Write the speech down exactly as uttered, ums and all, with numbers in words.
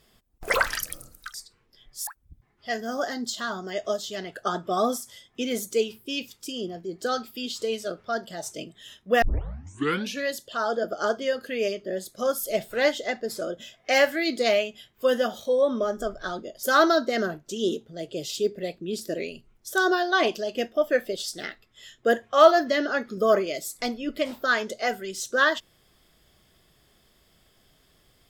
Hello and ciao, my oceanic oddballs. It is day fifteen of the Dogfish Days of Podcasting, where Adventurous Pod of Audio Creators posts a fresh episode every day for the whole month of August. Some of them are deep, like a shipwreck mystery. Some are light, like a pufferfish snack. But all of them are glorious, and you can find every splash